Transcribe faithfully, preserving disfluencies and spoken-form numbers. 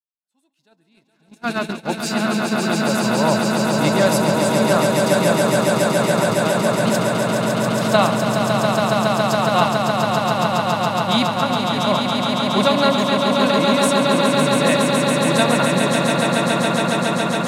당사자들 없이 하는 부분이라서 얘기할 수 있겠느냐? 이 판이 고장난 부분을 고장은 안